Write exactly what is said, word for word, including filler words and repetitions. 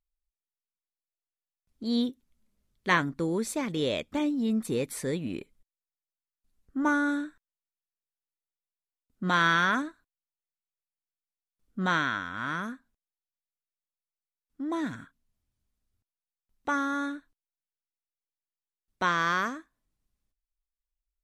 一、朗读下列单音节词语：妈、麻、马、骂、八、拔、